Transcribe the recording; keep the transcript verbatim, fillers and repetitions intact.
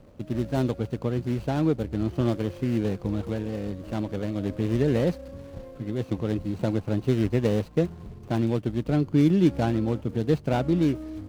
utilizzando queste correnti di sangue perché non sono aggressive come quelle, diciamo, che vengono dai paesi dell'est, perché queste sono correnti di sangue francesi e tedesche, cani molto più tranquilli, cani molto più addestrabili,